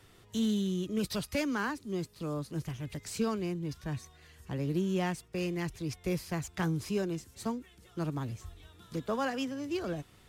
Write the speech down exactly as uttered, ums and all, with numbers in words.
Y nuestros temas, nuestros, nuestras reflexiones, nuestras alegrías, penas, tristezas, canciones, son normales, de toda la vida de Dios.